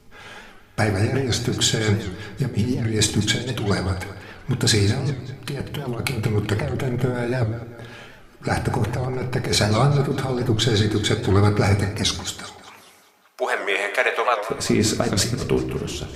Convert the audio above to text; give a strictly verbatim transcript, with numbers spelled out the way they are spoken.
päiväjärjestykseen ja mihin järjestykseen ne tulevat. Mutta siinä on tiettyä vakiintunutta käytäntöä ja lähtökohta on, että kesällä annetut hallituksen esitykset tulevat lähetekeskusteluun. Puhemiehen kädet ovat siis aika sitoutuneessa.